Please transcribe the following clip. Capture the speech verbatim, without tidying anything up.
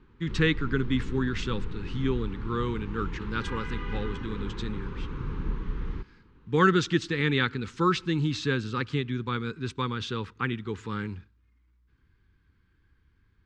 you take are going to be for yourself to heal and to grow and to nurture. And that's what I think Paul was doing those ten years. Barnabas gets to Antioch, and the first thing he says is, I can't do this by myself. I need to go find